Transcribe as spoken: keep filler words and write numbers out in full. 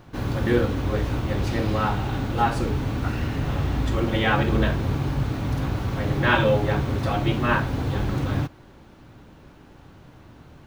เหมือนเดิมด้วยครับอย่างเช่นว่าล่าสุดชวนภรรยาไปดูหนังไปถึงหน้าโรงอยากดูจอห์นวิกมากอยากดูมาก